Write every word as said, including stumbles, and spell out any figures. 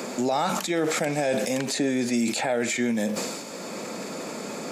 locked your printhead into the carriage unit